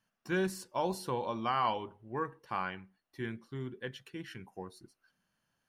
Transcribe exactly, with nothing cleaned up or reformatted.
This also allowed work time to include education courses.